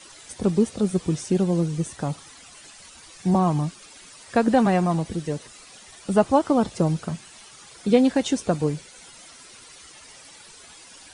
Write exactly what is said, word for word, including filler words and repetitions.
быстро запульсировало в висках. «Мама! Когда моя мама придет?» Заплакал Артемка. «Я не хочу с тобой».